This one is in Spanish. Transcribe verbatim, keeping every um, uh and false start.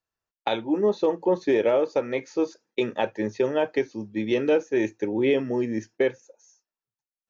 Algunos son considerados anexos en atención a que sus viviendas se distribuyen muy dispersas.